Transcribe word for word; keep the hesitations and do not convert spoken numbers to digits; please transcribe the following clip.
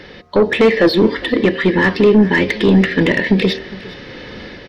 Oakley versuchte, ihr Privatleben weitgehend von der Öffentlichkeit